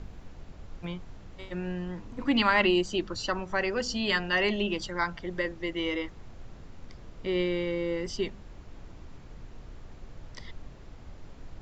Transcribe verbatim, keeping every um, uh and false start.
Ehm, E quindi magari sì, possiamo fare così e andare lì che c'è anche il bel vedere. E sì.